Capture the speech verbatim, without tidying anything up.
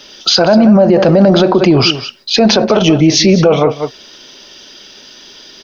seran immediatament executius, sense perjudici dels recursos.